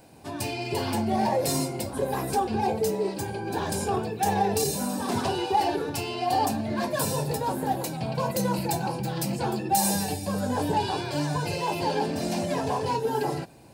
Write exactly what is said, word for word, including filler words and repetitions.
God damn, you got some baby, got some baby, some baby. Oh, I got forty no cero, forty no cero, some baby, forty no cero, forty no cero.